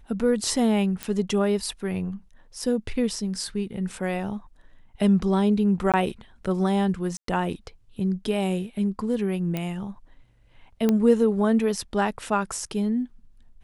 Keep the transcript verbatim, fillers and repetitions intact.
A bird sang for the joy of spring, so piercing sweet and frail, and blinding bright the land was dight in gay and glittering mail, and with a wondrous black fox skin